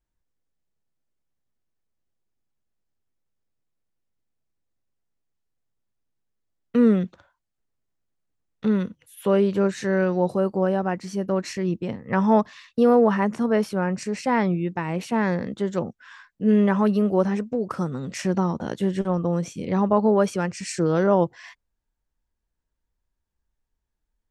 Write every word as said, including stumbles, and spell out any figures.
嗯。嗯，所以就是我回国要把这些都吃一遍，然后因为我还特别喜欢吃鳝鱼、白鳝这种，嗯，然后英国它是不可能吃到的，就是这种东西，然后包括我喜欢吃蛇肉，